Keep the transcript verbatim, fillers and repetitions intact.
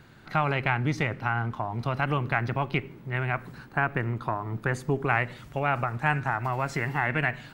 เข้ารายการพิเศษทางของโทรทัศน์รวมการเฉพาะกิจใช่ไหมครับถ้าเป็นของ Facebook Live เพราะว่าบางท่านถามมาว่าเสียงหายไปไหน